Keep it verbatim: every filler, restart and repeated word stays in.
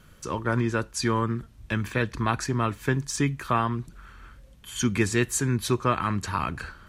Die Organisation empfiehlt maximal fünfzig Gramm zugesetzten Zucker am Tag.